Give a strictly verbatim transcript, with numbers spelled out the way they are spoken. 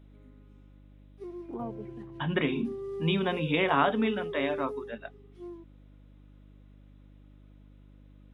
ಅಂದ್ರೆ ನೀವು ನನಗೆ ಹೇಳಾದ್ಮೇಲೆ ನಾನು ತಯಾರಾಗೋದಲ್ಲ.